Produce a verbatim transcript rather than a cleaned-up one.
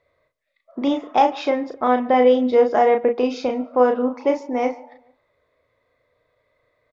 These actions earned the Rangers a reputation for ruthlessness.